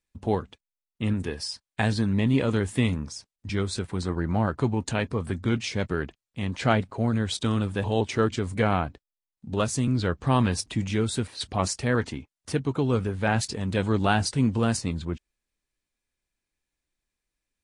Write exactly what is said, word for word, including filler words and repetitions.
Port. In this, as in many other things, Joseph was a remarkable type of the Good Shepherd, and chief cornerstone of the whole Church of God. Blessings are promised to Joseph's posterity, typical of the vast and everlasting blessings which